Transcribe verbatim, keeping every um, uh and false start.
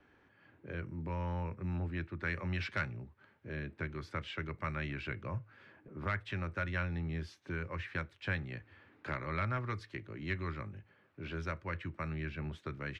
bo mówię tutaj o mieszkaniu tego starszego pana Jerzego. W akcie notarialnym jest oświadczenie Karola Nawrockiego i jego żony, że zapłacił panu Jerzemu sto dwadzieścia